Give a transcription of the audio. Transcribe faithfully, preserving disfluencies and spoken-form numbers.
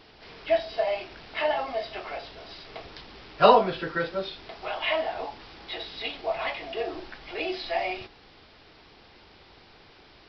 Just say, hello, Mister Christmas. Hello, Mister Christmas. Well, hello. To see what I can do, please say...